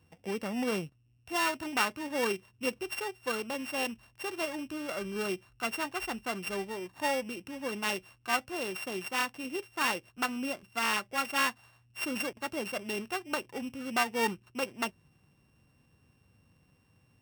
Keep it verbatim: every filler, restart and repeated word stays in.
cuối tháng mười. Theo thông báo thu hồi, việc tiếp xúc với benzen, chất gây ung thư ở người có trong các sản phẩm dầu gội khô bị thu hồi này có thể xảy ra khi hít phải bằng miệng và qua da. Sử dụng có thể dẫn đến các bệnh ung thư bao gồm bệnh bạch